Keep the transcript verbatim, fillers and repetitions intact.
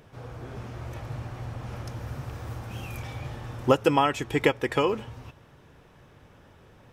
Let the monitor pick up the code.